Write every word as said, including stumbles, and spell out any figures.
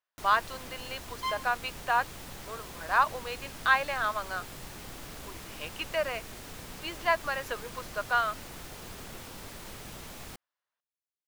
वाचून दिल्लीं पुस्तकां विकतात म्हूण व्हडा उमेदीन आयलें हांव हांगां. पूण हें कितें रे? पिंजल्यांत मरे सगळीं पुस्तकां.